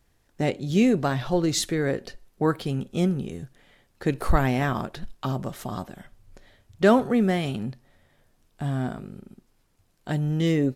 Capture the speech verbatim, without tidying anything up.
that you, by Holy Spirit working in you, could cry out, Abba, Father. Don't remain um, a new